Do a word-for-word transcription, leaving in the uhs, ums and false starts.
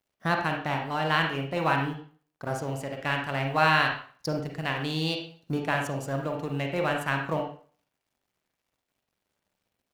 ห้าพันแปดร้อย ล้านเหรียญไต้หวันกระทรวงเศรษฐกิจแถลงว่าจนถึงขณะนี้มีการส่งเสริมลงทุนในไต้หวันสามโครง